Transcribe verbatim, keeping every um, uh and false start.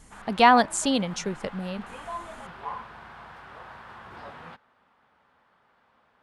A gallant scene, in truth, it made.